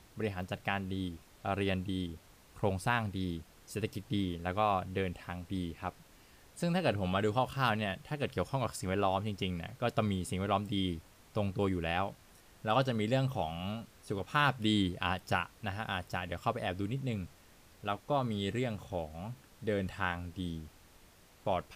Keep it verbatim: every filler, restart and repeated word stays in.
บริหารจัดการดีเรียนดีโครงสร้างดีเศรษฐกิจดีแล้วก็เดินทางดีครับซึ่งถ้าเกิดผมมาดูคร่าวๆเนี่ยถ้าเกิดเกี่ยวข้องกับสิ่งแวดล้อมจริงๆเนี่ยก็จะมีสิ่งแวดล้อมดีตรงตัวอยู่แล้วแล้วก็จะมีเรื่องของสุขภาพดีอาจจะนะฮะอาจจะเดี๋ยวเข้าไปแอบดูนิดนึงแล้วก็มีเรื่องของเดินทางดีปลอด